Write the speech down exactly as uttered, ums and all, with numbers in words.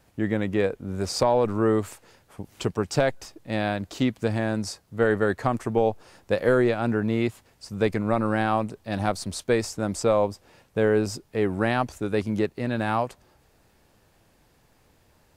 You're going to get the solid roof to protect and keep the hens very, very comfortable. The area underneath so they can run around and have some space to themselves. There is a ramp that they can get in and out.